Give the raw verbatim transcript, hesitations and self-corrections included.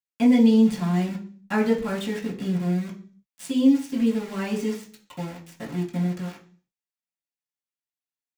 In the meantime, our departure from England seems to be the wisest course that we can adopt.